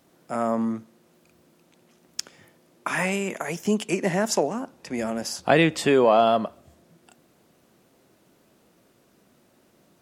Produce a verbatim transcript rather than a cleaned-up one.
Um, I I think eight and a half's a lot, to be honest. I do too. Um,